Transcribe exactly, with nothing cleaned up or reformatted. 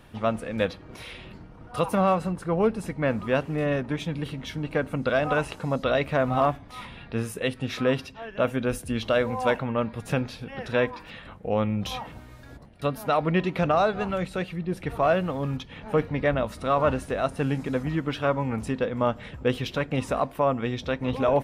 wann es endet. Trotzdem haben wir es uns geholt, das Segment. Wir hatten eine durchschnittliche Geschwindigkeit von dreiunddreißig Komma drei Kilometer pro Stunde. Das ist echt nicht schlecht, dafür, dass die Steigerung zwei Komma neun Prozent beträgt. Und ansonsten abonniert den Kanal, wenn euch solche Videos gefallen, und folgt mir gerne auf Strava. Das ist der erste Link in der Videobeschreibung. Dann seht ihr immer, welche Strecken ich so abfahre und welche Strecken ich laufe.